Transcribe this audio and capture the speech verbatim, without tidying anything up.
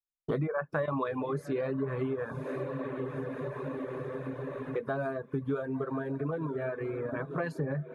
Jadi rasanya mau emosi aja, iya. Kita tujuan bermain game kan nyari refresh ya.